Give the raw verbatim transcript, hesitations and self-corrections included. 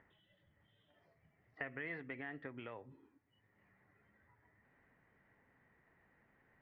The breeze began to blow.